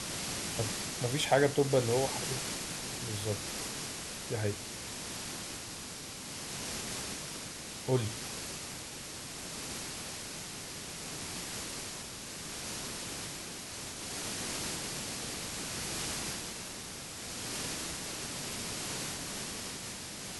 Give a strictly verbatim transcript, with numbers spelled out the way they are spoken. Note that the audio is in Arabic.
مف- مفيش حاجة بتبقى اللي هو حقيقي. بالظبط. دي حقيقة. قولي.